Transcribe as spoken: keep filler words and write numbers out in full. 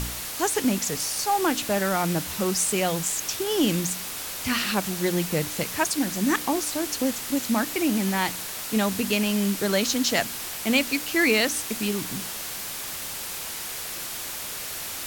Plus, it makes it so much better on the post-sales teams to have really good fit customers. And that all starts with, with marketing and that, you know, beginning relationship. And if you're curious, if you